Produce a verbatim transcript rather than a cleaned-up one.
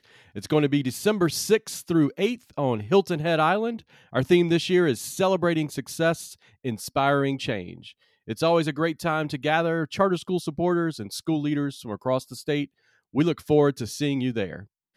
It's going to be December sixth through eighth on Hilton Head Island. Our theme this year is Celebrating Success, Inspiring Change. It's always a great time to gather charter school supporters and school leaders from across the state. We look forward to seeing you there.